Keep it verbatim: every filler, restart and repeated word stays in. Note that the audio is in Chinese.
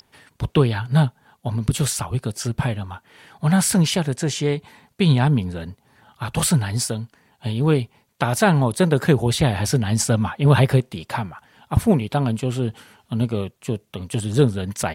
不对啊，那我们不就少一个支派了吗？哦，那剩下的这些便雅悯人啊，都是男生，呃、因为打仗哦，真的可以活下来还是男生嘛，因为还可以抵抗嘛。啊，妇女当然就是、呃、那个就等就是任人宰